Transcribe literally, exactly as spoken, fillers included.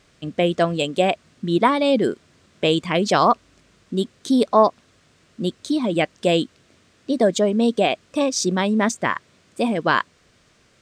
被動型嘅見られる被睇咗，日記を日記係日記，呢度最尾嘅てしまいました，即係話